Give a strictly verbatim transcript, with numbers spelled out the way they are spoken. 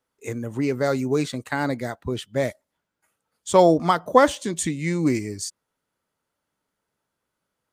and the reevaluation kind of got pushed back. So my question to you is,